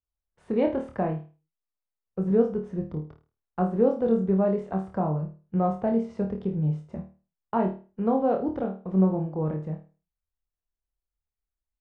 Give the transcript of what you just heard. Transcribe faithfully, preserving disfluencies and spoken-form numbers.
Света Скай. Звезды цветут. А звезды разбивались о скалы, но остались все-таки вместе. Ай, новое утро в новом городе.